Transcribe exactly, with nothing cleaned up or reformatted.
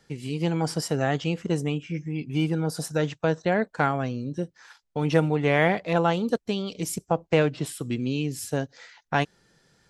vive numa sociedade, infelizmente, vi- vive numa sociedade patriarcal ainda, onde a mulher, ela ainda tem esse papel de submissa,